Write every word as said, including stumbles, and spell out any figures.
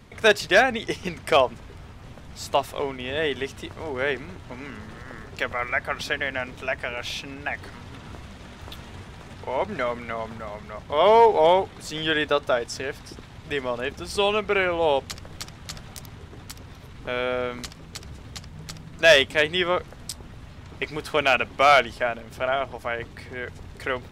Kijk dat je daar niet in kan. Stafonie, hé, hey, ligt die... Oh, hé. Hey. Mm, ik heb wel lekker zin in een lekkere snack. Om, nom, nom, nom, nom. Oh, oh. Zien jullie dat tijdschrift? Die man heeft een zonnebril op. Um, nee, ik krijg niet wel... Ik moet gewoon naar de balie gaan en vragen of ik uh, kroon